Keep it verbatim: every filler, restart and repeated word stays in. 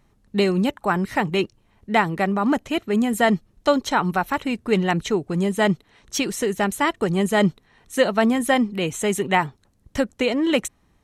đều nhất quán khẳng định Đảng gắn bó mật thiết với nhân dân, tôn trọng và phát huy quyền làm chủ của nhân dân, chịu sự giám sát của nhân dân, dựa vào nhân dân để xây dựng Đảng. Thực tiễn lịch